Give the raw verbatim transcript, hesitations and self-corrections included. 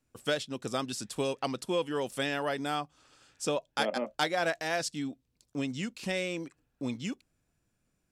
professional because I'm just a twelve. I'm a twelve-year-old fan right now. So I, uh-huh. I, I got to ask you, when you came, when you